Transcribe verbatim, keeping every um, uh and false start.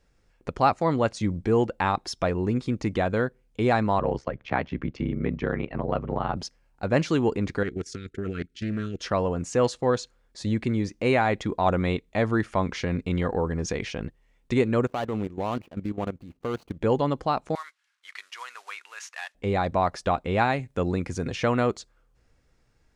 The platform lets you build apps by linking together A I models like ChatGPT, Midjourney, and Eleven Labs. Eventually, we'll integrate with software like Gmail, Trello, and Salesforce, so you can use A I to automate every function in your organization. To get notified when we launch and be one of the first to build on the platform, you can join the waitlist at A I box dot A I. The link is in the show notes.